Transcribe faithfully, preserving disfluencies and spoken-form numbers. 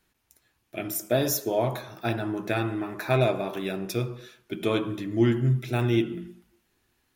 Beim Spacewalk, einer modernen Mancala-Variante, bedeuten die Mulden Planeten.